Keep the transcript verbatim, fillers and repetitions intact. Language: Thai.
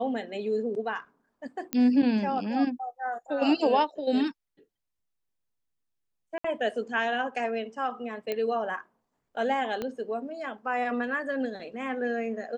เหมือนในยูทูบอะ อื้อฮือ ชอบ ชอบ ชอบ ชอบ คุ้ม หนูว่าคุ้ม ใช่ แต่สุดท้ายแล้วกลายเป็นชอบงานเฟสติวัลแล้ว ตอนแรกอะรู้สึกว่าไม่อยากไปอะ มันน่าจะเหนื่อยแน่เลย แต่ เออ